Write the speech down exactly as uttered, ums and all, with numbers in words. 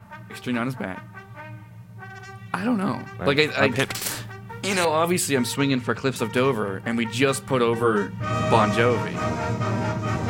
Extreme nine is back. I don't know. Like I, I you know, obviously I'm swinging for Cliffs of Dover, and we just put over Bon Jovi.